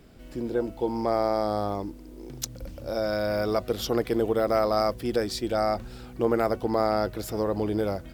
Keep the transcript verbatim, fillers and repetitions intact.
Tindrem com a, eh, la persona que inaugurarà la fira i serà nomenada com a crestadora molinera